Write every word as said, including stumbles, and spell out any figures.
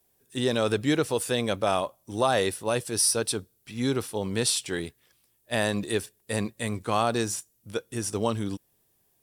you know, the beautiful thing about life, life is such a beautiful mystery. And if and and God is the is the one who